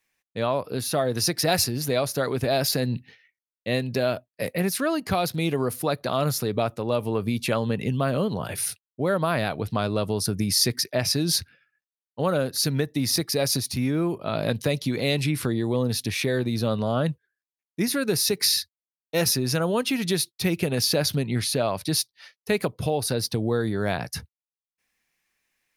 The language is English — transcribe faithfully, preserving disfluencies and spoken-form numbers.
They all uh, sorry, the six S's, they all start with S, and and uh, and it's really caused me to reflect honestly about the level of each element in my own life. Where am I at with my levels of these six S's? I want to submit these six S's to you, uh, and thank you, Angie, for your willingness to share these online. These are the six S's, and I want you to just take an assessment yourself. Just take a pulse as to where you're at.